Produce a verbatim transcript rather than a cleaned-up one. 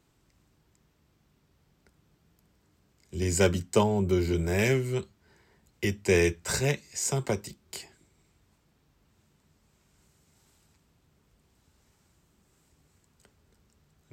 Les habitants de Genève étaient très sympathiques.